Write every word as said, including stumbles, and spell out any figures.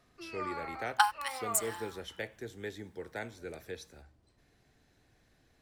Solidaritat són dos dels aspectes més importants de la festa.